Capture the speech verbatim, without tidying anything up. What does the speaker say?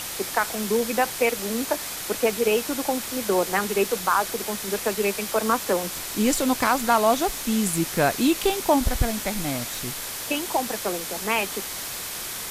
Se ficar com dúvida, pergunta, porque é direito do consumidor, né? Um direito básico do consumidor, que é o direito à informação. Isso no caso da loja física. E quem compra pela internet? Quem compra pela internet